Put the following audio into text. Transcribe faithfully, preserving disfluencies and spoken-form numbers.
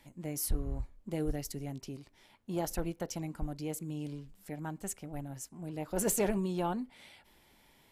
de su deuda estudiantil. Y hasta ahorita tienen como diez mil firmantes, que bueno, es muy lejos de ser un millón.